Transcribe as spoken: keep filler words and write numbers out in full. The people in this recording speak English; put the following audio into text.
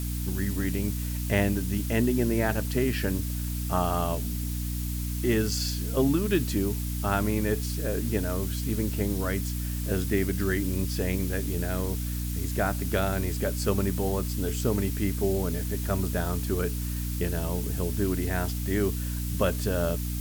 rereading, and the ending in the adaptation uh, is alluded to. I mean, it's, uh, you know, Stephen King writes as David Drayton, saying that, you know, he's got the gun, he's got so many bullets, and there's so many people, and if it comes down to it, you know, he'll do what he has to do. But uh,